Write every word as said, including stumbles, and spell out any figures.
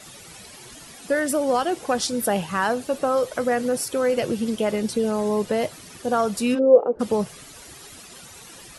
There's a lot of questions I have about around this story that we can get into in a little bit, but I'll do a couple of